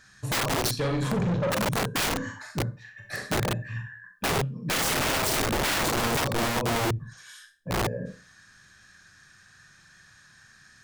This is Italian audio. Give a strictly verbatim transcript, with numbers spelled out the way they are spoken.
forma di schiavitù nella vita. Eh,